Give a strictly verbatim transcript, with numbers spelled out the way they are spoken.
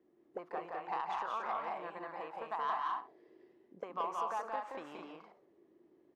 They've got either pasture or hay, and they're going to pay for that. They've also got their feed.